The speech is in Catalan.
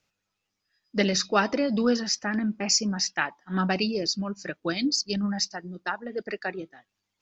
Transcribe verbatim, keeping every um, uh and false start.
De les quatre, dues estan en pèssim estat, amb avaries molt freqüents i en un estat notable de precarietat.